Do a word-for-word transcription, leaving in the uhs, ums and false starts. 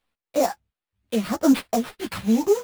Er, er hat uns echt betrogen?